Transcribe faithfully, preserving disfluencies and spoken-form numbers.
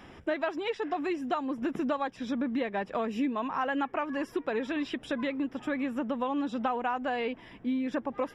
Najważniejsze to wyjść z domu, zdecydować się, żeby biegać, o, zimą, ale naprawdę jest super. Jeżeli się przebiegnie, to człowiek jest zadowolony, że dał radę i, i że po prostu